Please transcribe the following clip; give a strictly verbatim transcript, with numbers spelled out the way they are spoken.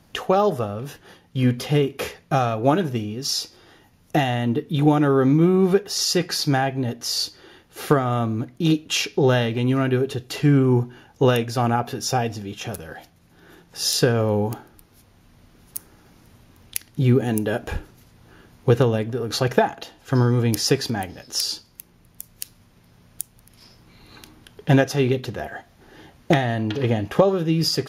twelve of, you take uh, one of these and you want to remove six magnets from each leg, and you want to do it to two legs on opposite sides of each other. So you end up with a leg that looks like that from removing six magnets. And that's how you get to there. And again, twelve of these, six